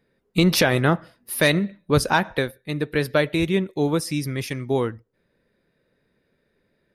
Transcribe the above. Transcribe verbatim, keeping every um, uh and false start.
In China, Fenn was active in the Presbyterian Overseas Mission Board.